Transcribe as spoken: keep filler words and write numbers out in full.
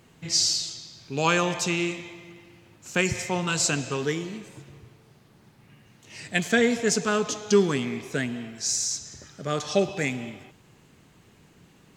loyalty, faithfulness, and belief. And faith is about doing things, about hoping,